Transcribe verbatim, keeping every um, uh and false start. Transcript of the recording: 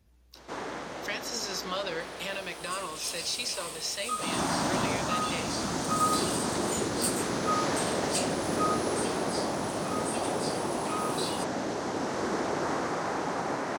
Francis's mother, Hannah McDonald, said she saw the same man earlier that day.